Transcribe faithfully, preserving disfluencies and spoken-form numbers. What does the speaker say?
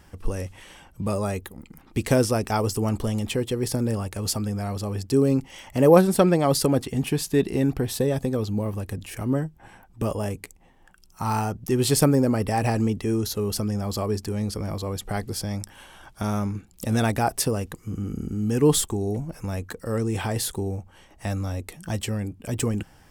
play. But like, because like I was the one playing in church every Sunday, like it was something that I was always doing. And it wasn't something I was so much interested in per se. I think I was more of like a drummer, but like uh, it was just something that my dad had me do. So it was something that I was always doing, something I was always practicing. Um, and then I got to like middle school and like early high school, and like I joined, I joined